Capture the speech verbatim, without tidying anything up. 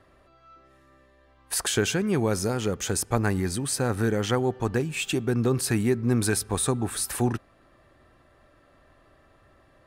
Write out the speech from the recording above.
Wskrzeszenie Łazarza przez Pana Jezusa wyrażało podejście będące jednym ze sposobów stwórczych